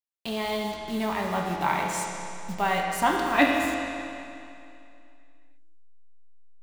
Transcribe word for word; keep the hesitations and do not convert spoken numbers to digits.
And, you know, I love you guys, but sometimes